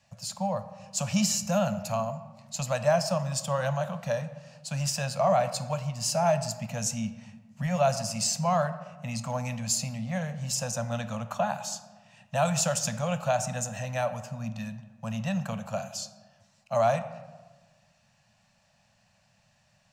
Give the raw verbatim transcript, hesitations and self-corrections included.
at the score. So he's stunned, Tom. So as my dad's telling me the story, I'm like, okay. So he says, all right, so what he decides is because he realizes he's smart and he's going into his senior year, he says, I'm going to go to class. Now he starts to go to class. He doesn't hang out with who he did when he didn't go to class. All right?